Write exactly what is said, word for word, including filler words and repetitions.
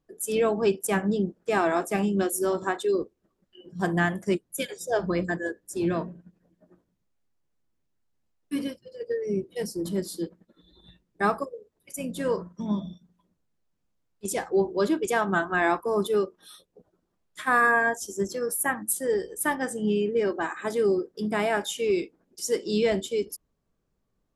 肌肉会僵硬掉，然后僵硬了之后，他就嗯很难可以建设回他的肌肉。对对对对对，确实确实。然后过后最近就嗯比较我我就比较忙嘛，然后过后就他其实就上次上个星期六吧，他就应该要去就是医院去